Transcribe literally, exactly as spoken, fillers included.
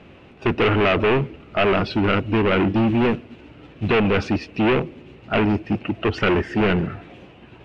Se trasladó a la ciudad de Valdivia, donde asistió al Instituto Salesiano.